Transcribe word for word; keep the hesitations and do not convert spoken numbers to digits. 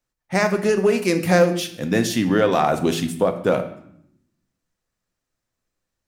Have a good weekend, coach. And then she realized where she fucked up.